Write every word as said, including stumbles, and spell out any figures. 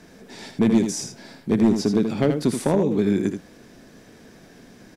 maybe it's maybe it's a bit hard to follow, but it,